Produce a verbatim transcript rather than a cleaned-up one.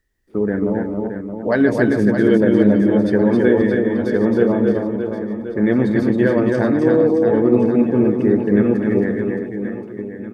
Floriano, ¿cuál es el sentido de la vida? ¿Hacia dónde, hacia dónde vamos? ¿Tenemos que seguir avanzando o haber un punto en el que tenemos que